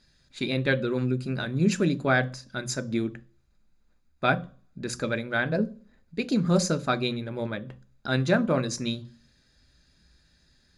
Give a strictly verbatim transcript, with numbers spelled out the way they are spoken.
She entered the room looking unusually quiet and subdued. But, discovering Randall, became herself again in a moment and jumped on his knee.